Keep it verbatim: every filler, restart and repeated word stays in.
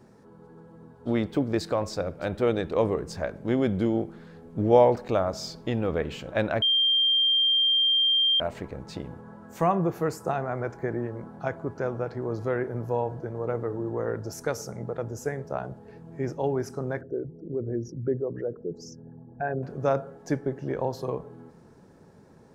We took this concept and turned it over its head. We would do world-class innovation and African team. From the first time I met Karim, I could tell that he was very involved in whatever we were discussing, but at the same time, he's always connected with his big objectives. And that typically also